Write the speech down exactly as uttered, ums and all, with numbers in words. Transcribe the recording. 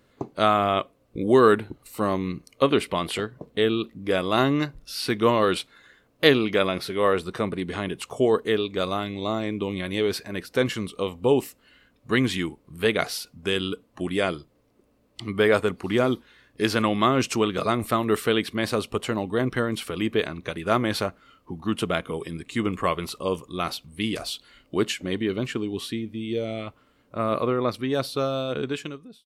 Uh, word from other sponsor, El Galán Cigars. El Galán Cigars, the company behind its core El Galán line, Doña Nieves, and extensions of both, brings you Vegas del Purial. Vegas del Purial is an homage to El Galán founder Felix Mesa's paternal grandparents, Felipe and Caridad Mesa, who grew tobacco in the Cuban province of Las Villas, which maybe eventually we'll see the uh, uh, other Las Villas uh, edition of this.